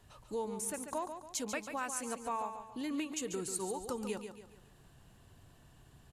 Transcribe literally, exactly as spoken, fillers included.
gồm Sembcorp, trường Bách khoa Singapore, Liên minh chuyển đổi số công nghiệp.